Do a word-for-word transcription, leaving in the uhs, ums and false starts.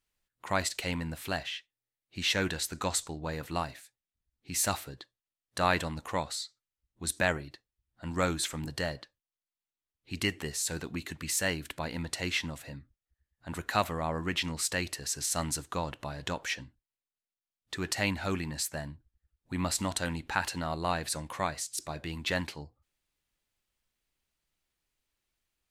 Christ came in the flesh. He showed us the gospel way of life. He suffered, died on the cross, was buried, and rose from the dead. He did this so that we could be saved by imitation of him and recover our original status as sons of God by adoption. To attain holiness, then, we must not only pattern our lives on Christ's by being gentle,